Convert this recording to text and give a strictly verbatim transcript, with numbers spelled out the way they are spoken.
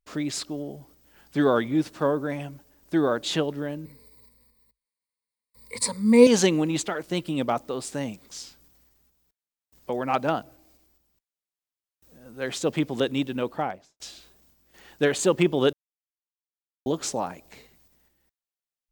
preschool, through our youth program, through our children. It's amazing when you start thinking about those things. But we're not done. There's still people that need to know Christ. There are still people that looks like.